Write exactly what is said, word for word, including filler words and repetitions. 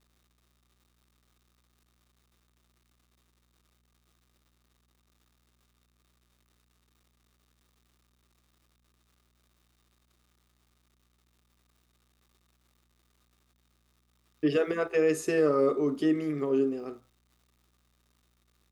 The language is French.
Je suis jamais intéressé euh, au gaming en général.